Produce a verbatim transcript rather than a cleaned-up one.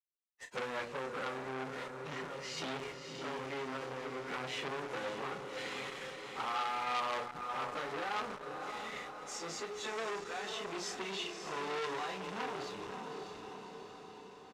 To je jako opravdu další dlouhý Lukášovo téma. A, a tak dále. Co si třeba, Lukáši, myslíš o Lighthouse?